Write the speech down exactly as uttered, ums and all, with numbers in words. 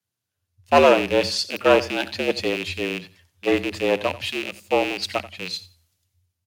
Following this, a growth in activity ensued, leading to the adoption of formal structures.